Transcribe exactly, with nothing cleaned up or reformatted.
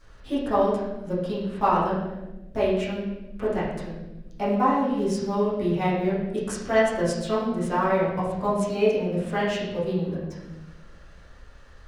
He called the king father, patron, protector, and by his whole behavior expressed a strong desire of conciliating the friendship of England.